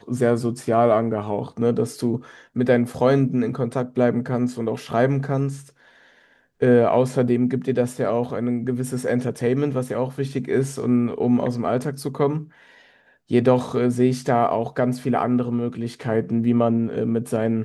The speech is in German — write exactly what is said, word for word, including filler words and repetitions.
sehr sozial angehaucht, ne? Dass du mit deinen Freunden in Kontakt bleiben kannst und auch schreiben kannst. Äh, außerdem gibt dir das ja auch ein gewisses Entertainment, was ja auch wichtig ist, und, um aus dem Alltag zu kommen. Jedoch äh, sehe ich da auch ganz viele andere Möglichkeiten, wie man äh, mit seinen